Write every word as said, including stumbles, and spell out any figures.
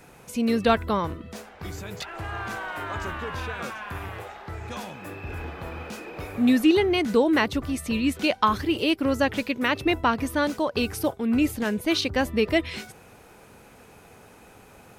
C News dot com. New Zealand ने दो मैचों की सीरीज के आखिरी एक रोजा क्रिकेट मैच में पाकिस्तान को एक सौ उन्नीस रन से शिकस्त देकर